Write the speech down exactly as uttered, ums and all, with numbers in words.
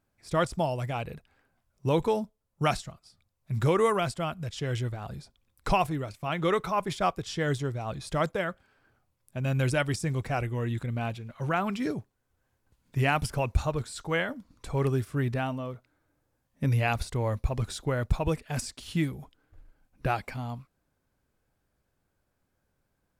Start small like I did. Local restaurants. And go to a restaurant that shares your values. Coffee restaurant. Fine. Go to a coffee shop that shares your values. Start there. And then there's every single category you can imagine around you. The app is called Public Square. Totally free download in the App Store. Public Square. public s q dot com.